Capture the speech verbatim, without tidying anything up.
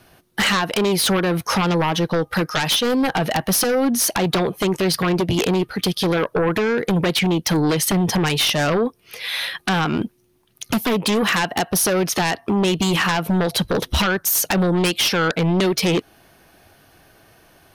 have any sort of chronological progression of episodes. I don't think there's going to be any particular order in which you need to listen to my show. Um, if I do have episodes that maybe have multiple parts, I will make sure and notate